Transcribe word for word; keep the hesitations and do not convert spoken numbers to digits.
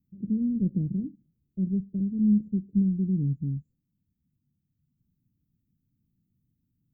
Tornant a Anglaterra, els esperaven uns fets molt dolorosos.